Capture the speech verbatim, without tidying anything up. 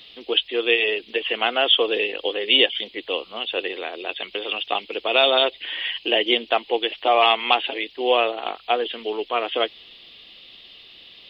en qüestió de, de setmanes o de, o de dies fins i tot, no? És a dir, la, les empreses no estaven preparades, la gent tampoc estava massa habituada a desenvolupar la seva